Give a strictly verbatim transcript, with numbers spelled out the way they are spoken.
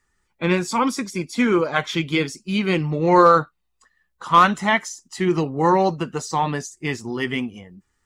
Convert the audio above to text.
And then Psalm sixty-two actually gives even more context to the world that the psalmist is living in.